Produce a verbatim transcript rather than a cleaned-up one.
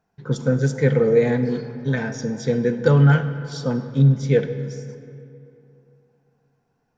Las circunstancias que rodean la ascensión de Donald son inciertas.